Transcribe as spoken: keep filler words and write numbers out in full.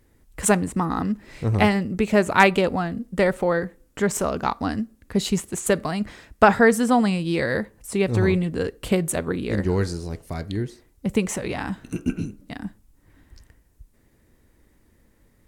because I'm his mom. Uh-huh. And because I get one, therefore Drusilla got one because she's the sibling. But hers is only a year. So you have to uh-huh. renew the kids every year. And yours is like five years? I think so, yeah. Yeah.